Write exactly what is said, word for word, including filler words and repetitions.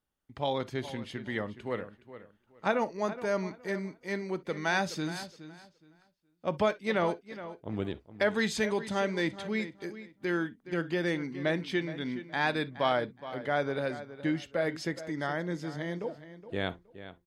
politicians should be on Twitter. I don't want them in, in with the masses. Uh, but you know, I'm with you. Every single time they tweet, they're they're getting mentioned and added by a guy that has douchebag sixty-nine as his handle. Yeah, yeah.